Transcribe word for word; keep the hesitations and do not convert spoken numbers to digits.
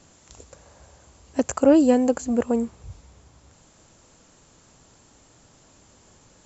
открой яндекс бронь